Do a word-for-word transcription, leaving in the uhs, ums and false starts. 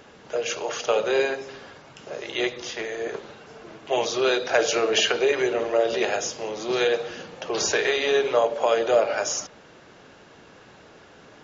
درش افتاده یک موضوع تجربه شده بین‌المللی هست، موضوع توسعه ناپایدار هست.